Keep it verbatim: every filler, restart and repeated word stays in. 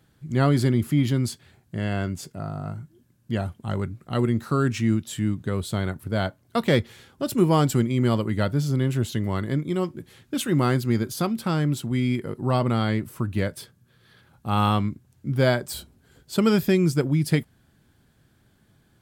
now he's in Ephesians, and uh, yeah, I would I would encourage you to go sign up for that. Okay, let's move on to an email that we got. This is an interesting one, and you know, this reminds me that sometimes we, Rob and I, forget um, that some of the things that we take